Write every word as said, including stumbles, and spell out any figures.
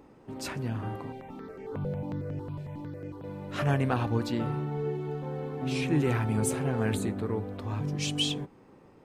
찬양하고 하나님 아버지 신뢰하며 사랑할 수 있도록 도와주십시오.